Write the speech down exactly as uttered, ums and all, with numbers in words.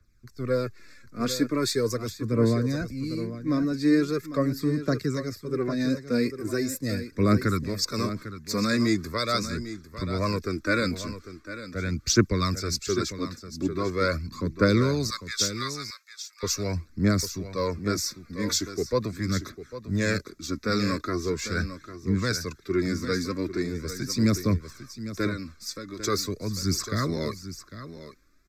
które aż się prosi o zakaz podarowania i mam nadzieję, że w końcu takie zakaz podarowania tutaj zaistnieje. Polanka Redłowska, no co najmniej dwa razy próbowano ten teren, czy teren przy Polance sprzedać pod budowę hotelu. Za pierwszym razem poszło miastu to bez większych kłopotów, jednak nierzetelny okazał się inwestor, który nie zrealizował tej inwestycji. Miasto teren swego czasu odzyskało.